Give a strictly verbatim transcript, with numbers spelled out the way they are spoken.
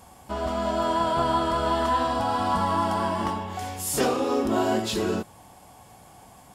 So much of